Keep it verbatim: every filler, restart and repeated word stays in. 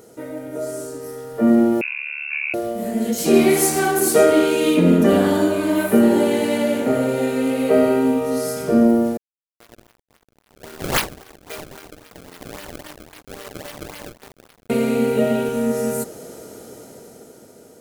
And the tears come streaming down your face.